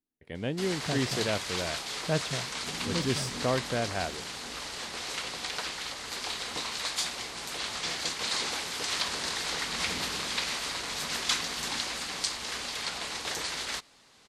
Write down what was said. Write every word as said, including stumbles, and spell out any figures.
And then you increase it after that. That's right. But That's just right. start that habit.